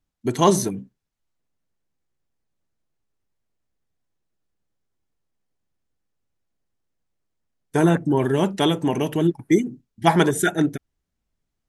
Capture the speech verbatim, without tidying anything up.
بتهزر. ثلاث مرات ثلاث مرات ولع فيه في احمد السقا انت؟